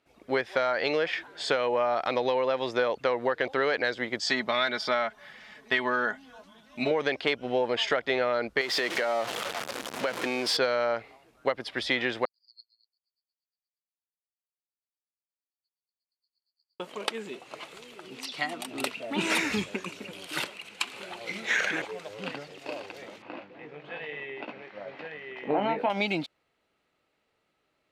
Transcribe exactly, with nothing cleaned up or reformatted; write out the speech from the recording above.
with uh, English, so uh, on the lower levels they'll, they're working through it, and as we could see behind us, uh, they were more than capable of instructing on basic uh, weapons, uh, weapons procedures. What the fuck is it? It's cat food. I don't know if I'm eating.